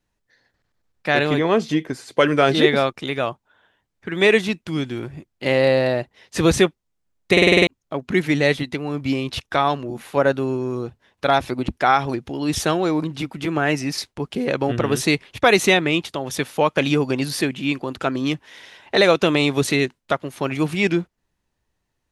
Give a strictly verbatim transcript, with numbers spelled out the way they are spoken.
Eu Caramba, queria umas dicas. Você pode me dar umas que dicas? legal, que legal. Primeiro de tudo, é, se você tem o privilégio de ter um ambiente calmo, fora do tráfego de carro e poluição, eu indico demais isso, porque é bom pra Uhum. você espairecer a mente, então você foca ali, organiza o seu dia enquanto caminha. É legal também você estar com fone de ouvido,